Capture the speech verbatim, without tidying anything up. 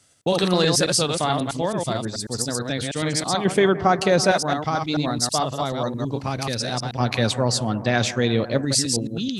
Welcome to the latest episode of Five on the Floor on the Five Reasons Sports Network. Thanks for joining us on your favorite podcast app. We're on Podbean, we're on Spotify, we're on Google Podcasts, Apple Podcasts. We're also on Dash Radio every single week.